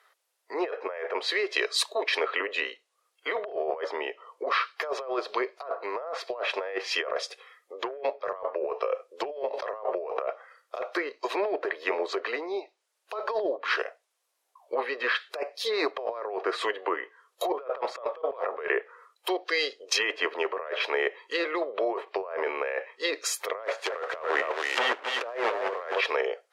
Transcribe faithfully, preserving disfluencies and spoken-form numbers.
Нет на этом свете скучных людей. Любого возьми, уж, казалось бы, одна сплошная серость. Дом, работа, дом, работа. А ты внутрь ему загляни поглубже. Увидишь такие повороты судьбы, куда там Санта-Барбаре. Тут и дети внебрачные, и любовь пламенная, и страсти роковые, и тайны мрачные.